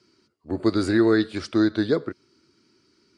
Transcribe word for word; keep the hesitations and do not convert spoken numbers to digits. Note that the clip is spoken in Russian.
Вы подозреваете, что это я?